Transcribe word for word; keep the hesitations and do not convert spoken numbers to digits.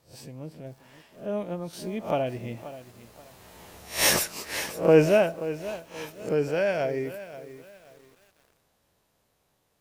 Assim, muito legal. Eu, eu não consegui parar de rir. Pois é, pois é, pois é, aí...